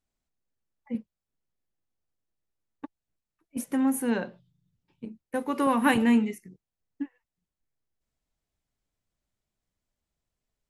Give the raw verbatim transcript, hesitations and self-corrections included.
はい、知ってます。行ったことは、はい、ないんですけど。うん。